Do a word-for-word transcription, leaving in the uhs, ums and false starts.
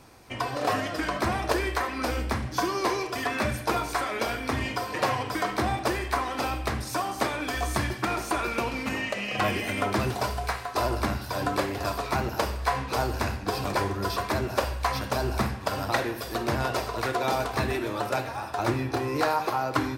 حبيبي يا حبيبي